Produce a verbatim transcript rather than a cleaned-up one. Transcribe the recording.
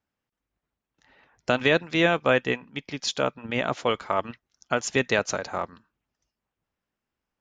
Dann werden wir bei den Mitgliedstaaten mehr Erfolg haben, als wir derzeit haben.